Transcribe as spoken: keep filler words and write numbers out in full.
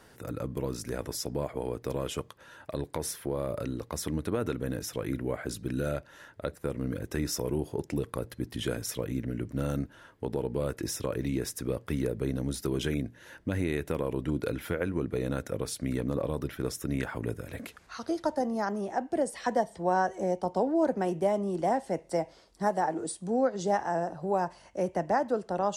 الأبرز لهذا الصباح، وهو تراشق القصف والقصف المتبادل بين إسرائيل وحزب الله. أكثر من مئتي صاروخ أطلقت باتجاه إسرائيل من لبنان، وضربات إسرائيلية استباقية بين مزدوجين. ما هي يا ترى ردود الفعل والبيانات الرسمية من الأراضي الفلسطينية حول ذلك؟ حقيقة يعني أبرز حدث وتطور ميداني لافت هذا الأسبوع جاء هو تبادل تراشق